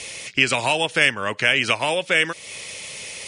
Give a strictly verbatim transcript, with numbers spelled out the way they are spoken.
He is a Hall of Famer, okay? He's a Hall of Famer.